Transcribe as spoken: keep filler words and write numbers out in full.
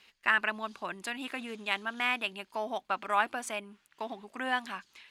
การประมวลผลเจ้าหน้าที่ก็ยืนยันว่าแม่เด็กเนี่ยโกหกแบบร้อยเปอร์เซ็นต์โกหกทุกเรื่องค่ะ